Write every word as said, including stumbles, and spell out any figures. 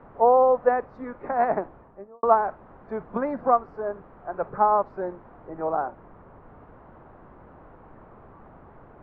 all that you can in your life to flee from sin and the power of sin in your life.